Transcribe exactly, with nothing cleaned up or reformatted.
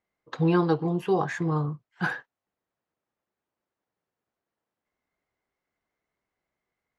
同样的工作是吗？